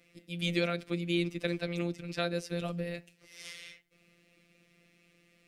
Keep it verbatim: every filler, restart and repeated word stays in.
i video erano tipo di venti trenta minuti, non c'era adesso le robe